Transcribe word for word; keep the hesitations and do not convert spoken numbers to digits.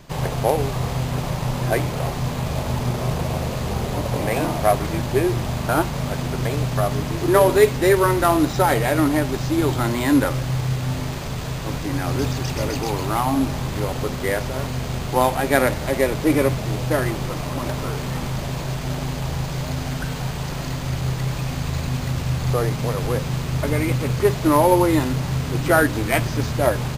Oh, how you know? The mains probably do too. Huh? I said the mains probably do too. No, they, they run down the side. I don't have the seals on the end of it. Okay, now this has got to go around. You all put gas on? Well, I gotta, I gotta take it up to the starting point first. Starting point of which? I gotta get the piston all the way in to charge it. That's the start.